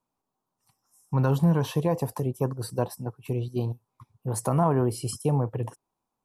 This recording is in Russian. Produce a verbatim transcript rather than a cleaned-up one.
Мы должны расширять авторитет государственных учреждений и восстанавливать системы предотвращения.